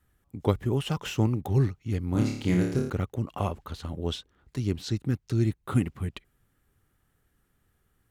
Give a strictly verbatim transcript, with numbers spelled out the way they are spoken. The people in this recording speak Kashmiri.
گوپھہِ اوس اکھ سوٚن گوٚل ییمہِ مٔنزۍ کینہہ تہٕ گرکُن آب کھسان اوس تہٕ ییمہِ سۭتۍ مےٚ تۭرِ کنڈی پھٔٹۍ۔